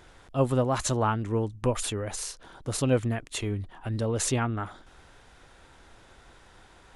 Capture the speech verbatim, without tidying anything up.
Over the latter land ruled Butirus, the son of Neptune, and Delysiana.